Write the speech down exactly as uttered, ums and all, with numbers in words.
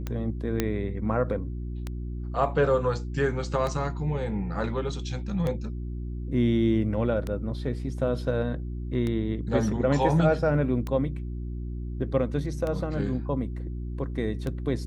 recientemente de Marvel. Ah, pero no, es, tie- no está basada como en algo de los ochenta, noventa. Y no, la verdad, no sé si está basada, eh, ¿En pues algún seguramente está cómic? basada en algún cómic. De pronto sí está basada Ok. en algún cómic, porque de hecho, pues